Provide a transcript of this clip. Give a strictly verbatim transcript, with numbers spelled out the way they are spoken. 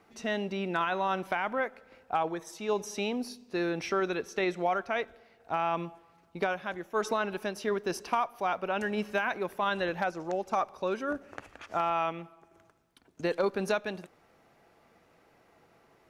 ten D nylon fabric uh, with sealed seams to ensure that it stays watertight. Um, you got to have your first line of defense here with this top flap, but underneath that you'll find that it has a roll top closure um, that opens up into